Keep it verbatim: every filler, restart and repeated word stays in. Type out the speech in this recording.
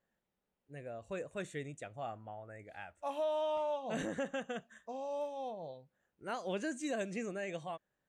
那个会会学你讲话的猫那个 app。哦哦，然后我就记得很清楚那一个画面，